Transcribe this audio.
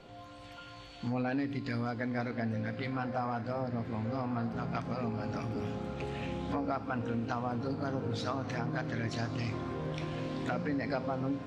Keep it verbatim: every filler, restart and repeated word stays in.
Mulane didhawuhaken karo Kanjeng Nabi mantawadha rabbana mantakabal mantawa. Wong kapan gelem tawadhu karo Gusti Allah diangkat derajate. Tapi nek kapan